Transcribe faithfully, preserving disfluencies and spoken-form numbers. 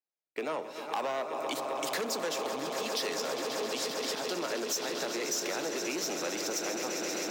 Genau, aber ich, ich könnte zum Beispiel auch nie D J sein. Und ich, ich hatte mal eine Zeit, da wäre ich es gerne gewesen, weil ich das einfach